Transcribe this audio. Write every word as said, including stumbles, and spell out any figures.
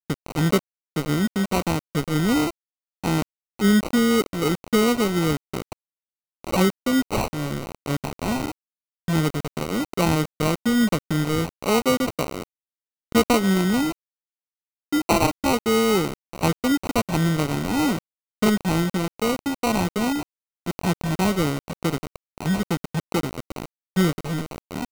반대쪽은 손바닥 부분을 인트 웨이트를 위해서 발등살에다가 그리고 while dragging the fingers over the toe. 그러다 보면은 손가락하고 발꿈치가 닿는 거잖아요. 그럼 자연스럽게 손가락은 이 발바닥을 받게 되겠죠. 한쪽에서 받게 되겠죠. 그 얘기를 하는 거죠.